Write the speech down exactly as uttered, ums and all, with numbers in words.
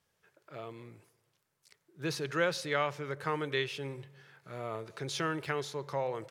Um, this address, the author of the commendation, uh, the Concerned Council Call on